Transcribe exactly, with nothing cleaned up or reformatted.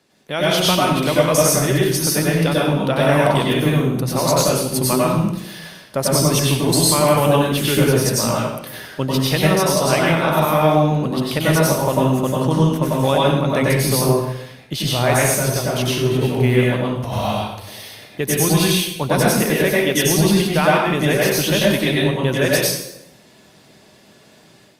Ja, das ist spannend. Ich glaube, was dann hilft, ist tatsächlich dann und daher auch die Empfehlung, das Haushaltsbuch zu machen, dass man sich bewusst mal vornimmt, ich führe das jetzt mal. Und ich kenne das aus eigener Erfahrung und ich kenne das auch von, von Kunden, von Freunden. Man denkt sich so, ich weiß, dass ich damit schwierig umgehe und boah, jetzt muss ich, und das ist der Effekt, jetzt muss ich mich da mit mir selbst beschäftigen und mir selbst